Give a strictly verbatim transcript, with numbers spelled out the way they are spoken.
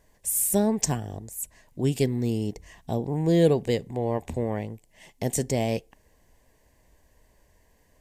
sometimes we can need a little bit more pouring. And today,